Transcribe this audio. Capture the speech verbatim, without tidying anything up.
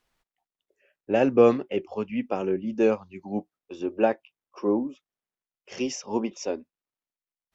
L'album est produit par le leader du groupe The Black Crowes, Chris Robinson.